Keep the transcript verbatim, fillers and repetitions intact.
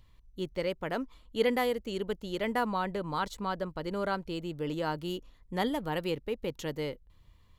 இத்திரைப்படம் இரண்டாயிரத்தி இருபத்தி இரண்டாம் ஆண்டு மார்ச் மாதம் பதினோராம் தேதி வெளியாகி நல்ல வரவேற்பைப் பெற்றது.